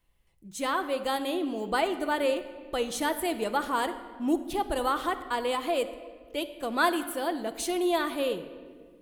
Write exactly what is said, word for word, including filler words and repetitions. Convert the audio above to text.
ज्या वेगाने मोबाईलद्वारे पैशाचे व्यवहार मुख्य प्रवाहात आले आहेत ते कमालीचं लक्षणीय आहे.